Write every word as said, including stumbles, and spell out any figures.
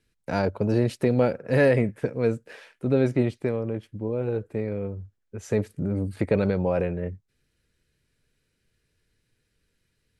Ah, quando a gente tem uma. É, então, mas toda vez que a gente tem uma noite boa, eu tenho. Sempre fica na memória, né?